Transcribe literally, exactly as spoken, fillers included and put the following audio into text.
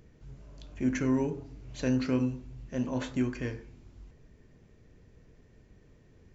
Futuro Centrum and Osteocare